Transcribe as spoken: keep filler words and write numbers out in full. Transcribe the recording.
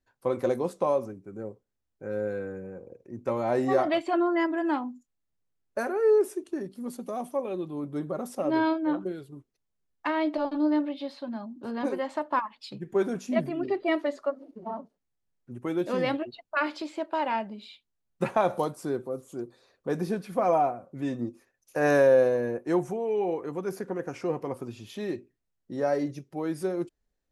falando que ela é gostosa, entendeu? É, então, aí Não, a- desse eu não lembro, não. era esse que, que você tava falando, do, do embaraçado. Não, É o não. mesmo. Ah, então eu não lembro disso, não. Eu lembro dessa parte. Depois eu te Já tem muito envio. tempo esse comercial. Depois eu te Eu lembro envio. de partes separadas. Ah, pode ser, pode ser. Mas deixa eu te falar, Vini. É, eu vou, eu vou descer com a minha cachorra para ela fazer xixi, e aí depois eu